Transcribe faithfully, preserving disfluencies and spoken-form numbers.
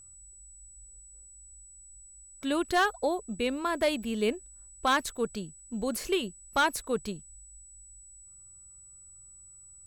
ক্লূটা ও বেম্মাদাই দিলেন পাঁচ কোটি, বুঝলি, পাঁচ কোটি